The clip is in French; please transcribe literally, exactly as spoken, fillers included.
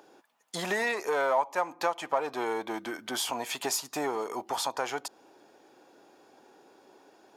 Il est, euh, en termes, tu parlais de, de, de, de son efficacité euh, au pourcentage